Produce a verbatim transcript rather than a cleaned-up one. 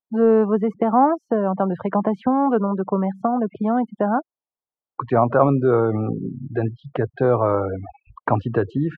de vos espérances euh, en termes de fréquentation, de nombre de commerçants, de clients, et cetera? Écoutez, en termes de, d'indicateurs euh, quantitatifs,